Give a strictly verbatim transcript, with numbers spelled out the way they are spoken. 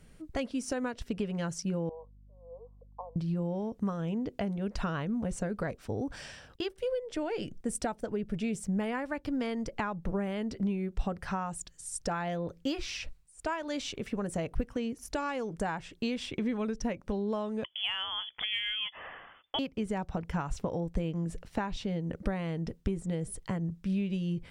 Thank you so much for giving us your your mind and your time. We're so grateful. If you enjoy the stuff that we produce, may I recommend our brand new podcast, Style-ish. Stylish, if you want to say it quickly. Style-ish, if you want to take the long... It is our podcast for all things fashion, brand, business, and beauty.